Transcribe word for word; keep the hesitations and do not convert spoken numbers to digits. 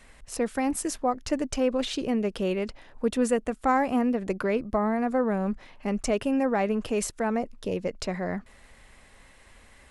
Sir Francis walked to the table she indicated, which was at the far end of the great barn of a room, and taking the writing-case from it, gave it to her.